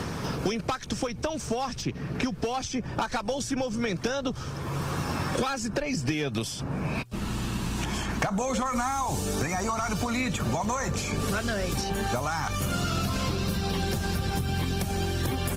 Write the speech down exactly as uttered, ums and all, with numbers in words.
O impacto foi tão forte que o poste acabou se movimentando quase três dedos. Acabou o jornal. Vem aí horário político. Boa noite. Boa noite. Até lá.